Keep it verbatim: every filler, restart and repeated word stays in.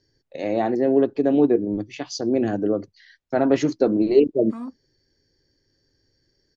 يعني زي ما بقول لك كده مودرن، ما فيش احسن منها دلوقتي. فانا بشوف طب ليه؟ اه.